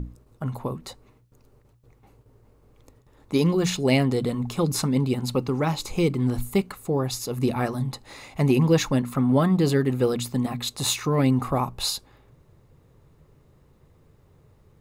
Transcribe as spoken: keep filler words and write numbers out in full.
Unquote. The English landed and killed some Indians, but the rest hid in the thick forests of the island, and the English went from one deserted village to the next, destroying crops.